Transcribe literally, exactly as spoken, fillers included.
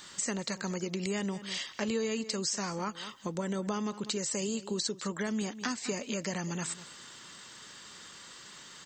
Anataka majadiliano aliyoyaita usawa wa Bwana Obama kutia sahihi kuhusu programu ya afya ya gharama nafuu.